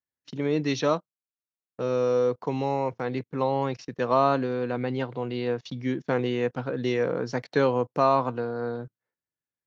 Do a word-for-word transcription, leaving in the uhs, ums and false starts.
filmer déjà, heu, comment enfin les plans et cetera, le la manière dont les, heu, figu enfin les par les, heu, acteurs parlent, heu